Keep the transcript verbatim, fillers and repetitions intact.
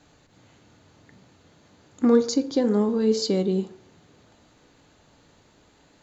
мультики новые серии